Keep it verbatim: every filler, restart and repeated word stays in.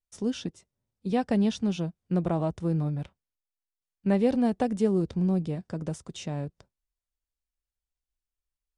слышать, я, конечно же, набрала твой номер. Наверное, так делают многие, когда скучают.